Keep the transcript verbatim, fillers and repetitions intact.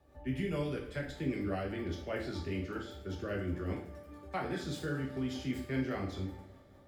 Did you know that texting and driving is twice as dangerous as driving drunk? Hi, this is Fairview Police Chief Ken Johnson.